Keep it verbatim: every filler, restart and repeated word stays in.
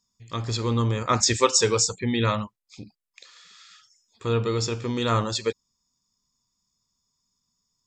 Anche secondo me, anzi forse costa più Milano. Potrebbe costare più Milano, sì,